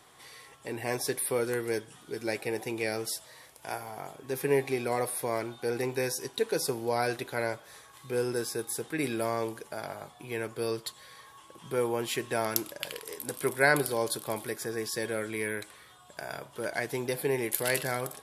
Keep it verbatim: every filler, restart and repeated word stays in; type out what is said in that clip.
enhance it further with, with like anything else. Uh, definitely a lot of fun building this. It took us a while to kind of build this. It's a pretty long uh, you know build, but once you're done, uh, the program is also complex, as I said earlier, uh, but I think definitely try it out.